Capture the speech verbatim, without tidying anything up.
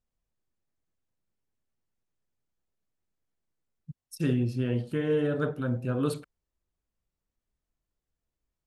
Sí, sí, hay que replantear los